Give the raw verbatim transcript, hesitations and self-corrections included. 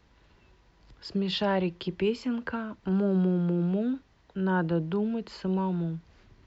смешарики песенка мумумуму надо думать самому